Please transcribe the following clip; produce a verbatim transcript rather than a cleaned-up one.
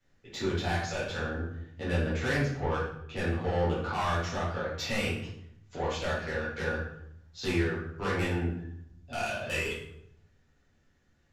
two attacks that turn, and then the transport can hold a car, truck, or a tank, four-star character. So you're bringing uh, a